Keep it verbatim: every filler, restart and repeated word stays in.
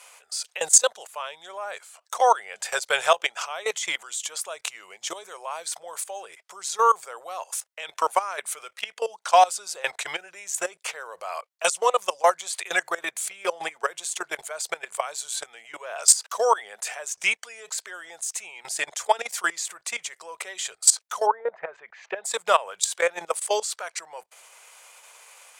and simplifying your life. Corient has been helping high achievers just like you enjoy their lives more fully, preserve their wealth, and provide for the people, causes, and communities they care about. As one of the largest integrated fee-only registered investment advisors in the U S, Corient has deeply experienced teams in twenty-three strategic locations. Corient has extensive knowledge spanning the full spectrum of